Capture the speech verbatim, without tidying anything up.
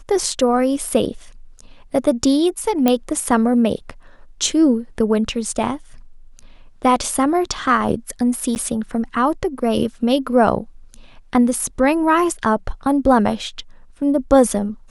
the story saith, that the deeds that make the summer make to the winter's death, that summer tides unceasing from out the grave may grow, and the spring rise up unblemished from the bosom